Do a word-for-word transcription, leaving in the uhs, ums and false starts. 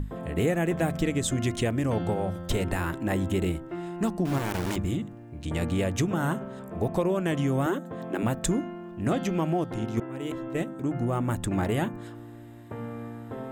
rĩera rĩthakire gĩcunjĩ kĩa mĩrongo kenda na igĩrĩ, no kuma aramithi nginyagia juma gũkorwo na riũa na matu, no Jumamothi riũa rĩhithe rungu wa matu marĩa